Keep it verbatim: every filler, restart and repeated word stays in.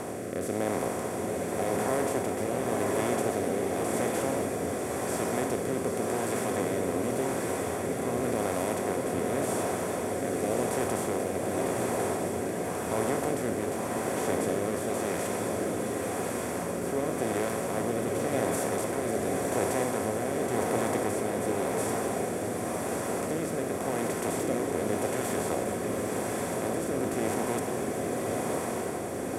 as a member. I encourage you to join and engage with the mailing section, submit a paper proposal for the annual meeting, and comment on an article P S, and volunteer to serve in the community. How you contribute shapes our association. Throughout the year, I will have a chance as president to attend a variety of political science events. Please make a point to stop and introduce yourself. And this invitation goes